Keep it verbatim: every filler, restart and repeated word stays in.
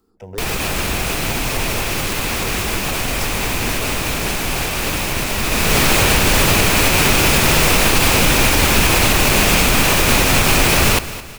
The lid.